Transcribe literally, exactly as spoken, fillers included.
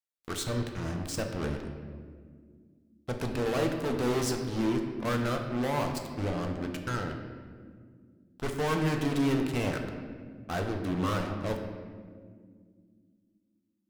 for some time separated. But the delightful days of youth are not lost beyond return. Perform your duty in camp. I will do mine. Oh,